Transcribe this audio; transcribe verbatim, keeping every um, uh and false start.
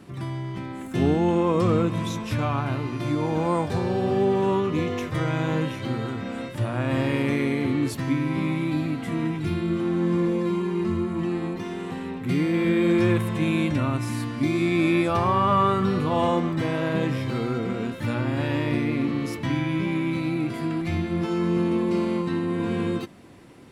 For this child, your holy treasure, thanks be to you, gifting us beyond all measure, thanks be to you.